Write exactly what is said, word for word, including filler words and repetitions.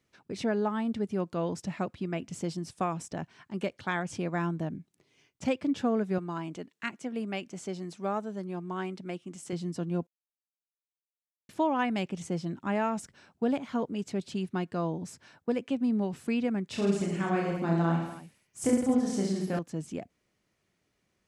which are aligned with your goals to help you make decisions faster and get clarity around them. Take control of your mind and actively make decisions rather than your mind making decisions on your. Before I make a decision, I ask, will it help me to achieve my goals? Will it give me more freedom and choice in how I live my life? Simple decision filters, yep.